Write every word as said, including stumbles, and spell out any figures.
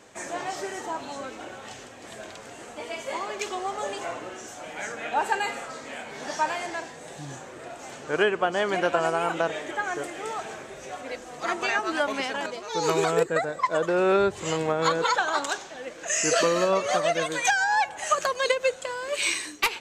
Sana sudah cabut. Oh juga ngomong nih. Oh sana. Depan aja ntar. Udah depannya minta tangan-tangan ntar. Kita ngantri dulu. Nanti kan belum merah deh. Seneng banget Tete. Aduh seneng banget. Dipeluk sama David. Foto sama David coy.